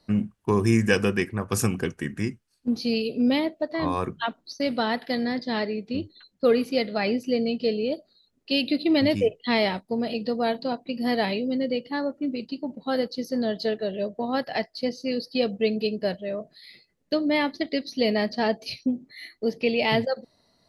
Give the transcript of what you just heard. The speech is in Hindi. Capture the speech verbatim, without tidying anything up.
को ही ज्यादा देखना पसंद करती थी। जी, मैं पता है और आपसे बात करना चाह रही थी, थोड़ी सी एडवाइस लेने के लिए, कि क्योंकि मैंने जी। देखा है आपको, मैं एक दो बार तो आपके घर आई हूँ, मैंने देखा है आप अपनी बेटी को बहुत अच्छे से नर्चर कर रहे हो, बहुत अच्छे से उसकी अपब्रिंगिंग कर रहे हो। तो मैं आपसे टिप्स लेना चाहती हूँ उसके लिए, एज अ